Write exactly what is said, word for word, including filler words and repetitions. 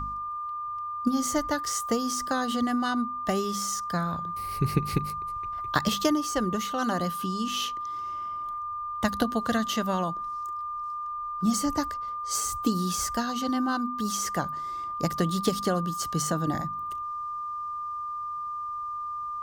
Mně se tak stejská, že nemám pejska. A ještě než jsem došla na refíš, tak to pokračovalo. Mně se tak stýská, že nemám píska. Jak to dítě chtělo být spisovné.